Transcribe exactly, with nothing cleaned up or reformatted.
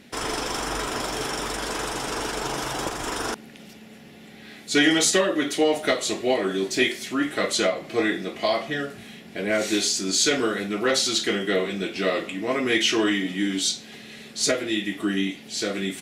So you're going to start with twelve cups of water. You'll take three cups out and put it in the pot here and add this to the simmer, and the rest is going to go in the jug. You want to make sure you use seventy degree, seventy